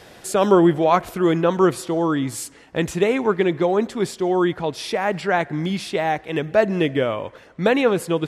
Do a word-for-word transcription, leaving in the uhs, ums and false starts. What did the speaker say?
Summer, we've walked through a number of stories, and today we're going to go into a story called Shadrach, Meshach, and Abednego. Many of us know the